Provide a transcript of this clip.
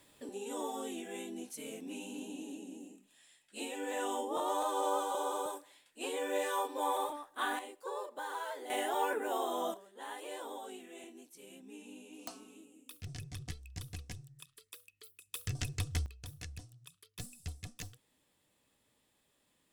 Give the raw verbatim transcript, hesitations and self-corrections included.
ní o ire ní tèmi, ire owó, ire ọmọ, àìkú baálẹ̀ ọrọ̀ láyé o ire ní tèmi.